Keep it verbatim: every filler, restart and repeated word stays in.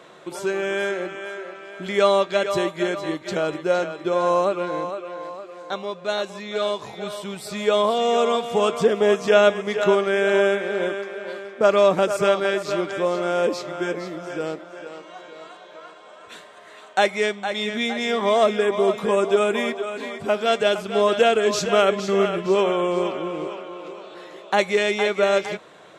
حسین لیاقت گریه کردن داره، اما بعضیا خصوصی ها رو فاطمه جمع میکنه، برا حسنش میکنه اشک بریزن. اگه میبینی حال بکا دارید فقط از مادرش ممنون باش. اگه یه وقت